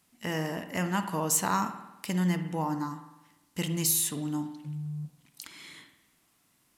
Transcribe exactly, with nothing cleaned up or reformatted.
eh, è una cosa che non è buona per nessuno.